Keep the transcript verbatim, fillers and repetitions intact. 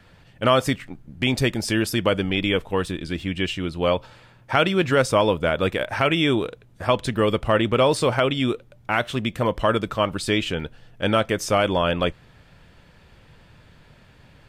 And honestly, being taken seriously by the media, of course, is a huge issue as well. How do you address all of that? Like, how do you help to grow the party, but also how do you actually become a part of the conversation and not get sidelined? Like,